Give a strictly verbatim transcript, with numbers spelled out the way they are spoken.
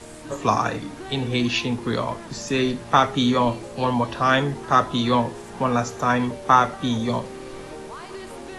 Fly in Haitian Creole. You say papillon one more time, papillon one last time, papillon.